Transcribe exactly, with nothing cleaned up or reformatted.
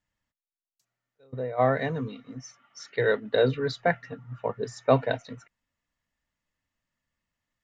Though they are enemies, Scarab does respect him for his spellcasting skills.